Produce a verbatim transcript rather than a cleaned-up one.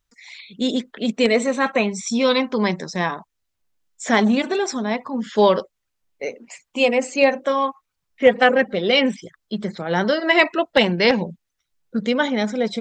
y, y, y tienes esa tensión en tu mente, o sea, salir de la zona de confort eh, tiene cierto, cierta repelencia. Y te estoy hablando de un ejemplo pendejo. ¿Tú te imaginas el hecho